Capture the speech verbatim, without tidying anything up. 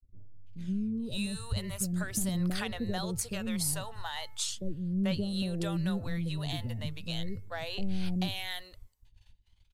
You, you and this person kind of meld together so much that you don't know where you end and they begin, right? And